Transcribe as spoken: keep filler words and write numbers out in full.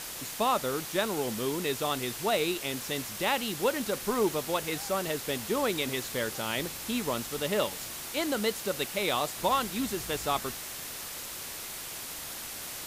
His father, General Moon, is on his way, and since Daddy wouldn't approve of what his son has been doing in his spare time, he runs for the hills. In the midst of the chaos, Bond uses this opportunity